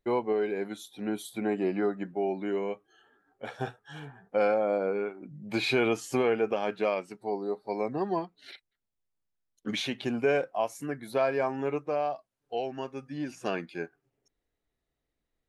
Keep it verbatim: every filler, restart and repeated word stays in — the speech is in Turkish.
böyle ev üstüne üstüne geliyor gibi oluyor. Ee, dışarısı böyle daha cazip oluyor falan ama bir şekilde aslında güzel yanları da olmadı değil sanki.